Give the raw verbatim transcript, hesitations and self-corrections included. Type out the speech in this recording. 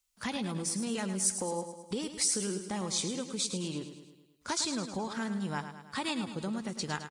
彼の娘や息子をレイプする歌を収録している。歌詞の後半には彼の子供たちが